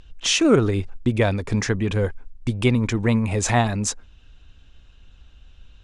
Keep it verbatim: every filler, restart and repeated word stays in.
"Surely," began the contributor, beginning to wring his hands.